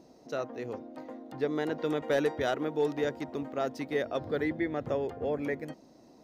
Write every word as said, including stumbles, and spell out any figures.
चाहते हो। जब मैंने तुम्हें पहले प्यार में बोल दिया कि तुम प्राची के अब करीब भी मत आओ, और लेकिन